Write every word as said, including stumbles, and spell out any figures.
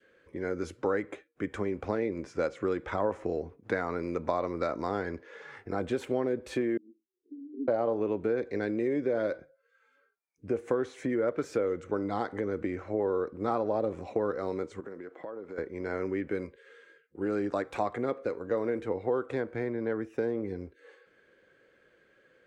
you know, this break between planes that's really powerful down in the bottom of that mine. And I just wanted to out a little bit. And I knew that the first few episodes were not going to be horror. Not a lot of the horror elements were going to be a part of it, you know, and we'd been really like talking up that we're going into a horror campaign and everything. And